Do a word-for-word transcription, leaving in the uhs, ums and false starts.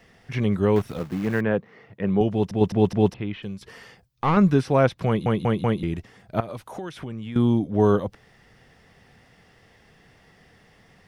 burgeoning growth of the internet and mobile mutations. On this last point, point, point, point eight, uh, of course, when you were a